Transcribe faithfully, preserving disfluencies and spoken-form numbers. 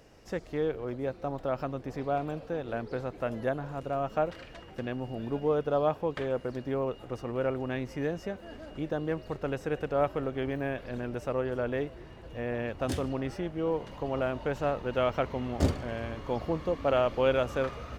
Es que hoy día estamos trabajando anticipadamente, las empresas están llanas a trabajar, tenemos un grupo de trabajo que ha permitido resolver algunas incidencias y también fortalecer este trabajo en lo que viene en el desarrollo de la ley, eh, tanto el municipio como las empresas de trabajar como eh, conjunto para poder hacer